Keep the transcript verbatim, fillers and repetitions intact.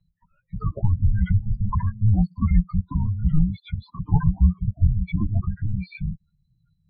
Такой мере, который, который, с которым вы комментировали комиссии.